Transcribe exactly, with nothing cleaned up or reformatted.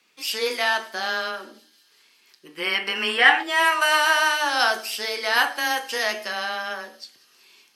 Селята, де б я вняла селята чекать,